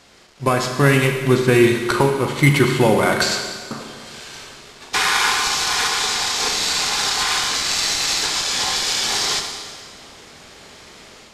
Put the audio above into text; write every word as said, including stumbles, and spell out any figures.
by spraying it with a coat of Future Flowax.